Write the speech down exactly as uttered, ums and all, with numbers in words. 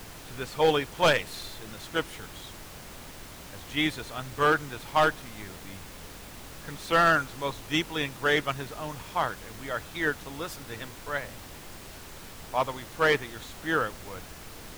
to this holy place in the Scriptures, as Jesus unburdened his heart to you, the concerns most deeply engraved on his own heart, and we are here to listen to him pray. Father, we pray that your Spirit would